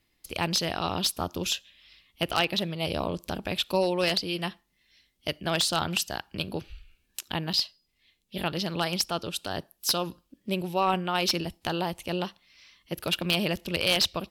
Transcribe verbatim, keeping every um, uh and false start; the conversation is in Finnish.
N C A-status, että aikaisemmin ei ole ollut tarpeeksi kouluja siinä, että ne olisi saanut sitä niin kuin N S-virallisen lain statusta, että se on niin kuin vaan naisille tällä hetkellä, että koska miehille tuli e-sport